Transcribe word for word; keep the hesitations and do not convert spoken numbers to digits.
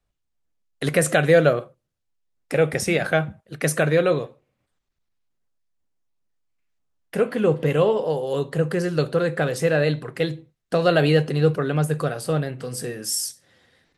El que es cardiólogo. Creo que sí, ajá. El que es cardiólogo. Creo que lo operó o, o creo que es el doctor de cabecera de él, porque él toda la vida ha tenido problemas de corazón, entonces.